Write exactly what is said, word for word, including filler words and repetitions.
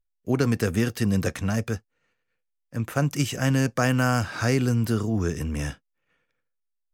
oder mit der Wirtin in der Kneipe, empfand ich eine beinahe heilende Ruhe in mir.